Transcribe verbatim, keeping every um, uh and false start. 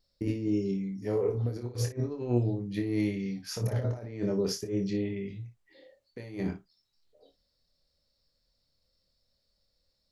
E eu, mas eu gostei do, de Santa Catarina, gostei de Penha.